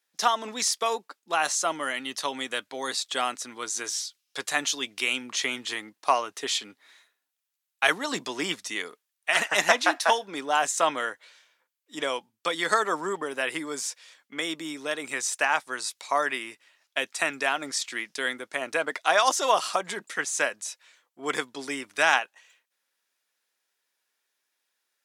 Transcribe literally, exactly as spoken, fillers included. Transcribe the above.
Tom, when we spoke last summer and you told me that Boris Johnson was this potentially game-changing politician, I really believed you. And, and had you told me last summer, you know, but you heard a rumor that he was maybe letting his staffers party at ten Downing Street during the pandemic, I also one hundred percent would have believed that.